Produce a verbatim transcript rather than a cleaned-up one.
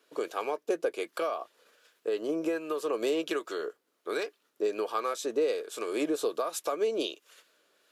に溜まってった結果、えー、人間のその免疫力のね、の話で、そのウイルスを出すために、